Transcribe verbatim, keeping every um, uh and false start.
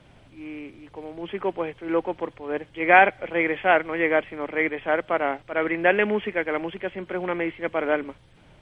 Y, y como músico pues estoy loco por poder llegar, regresar, no llegar sino regresar para, para brindarle música, que la música siempre es una medicina para el alma.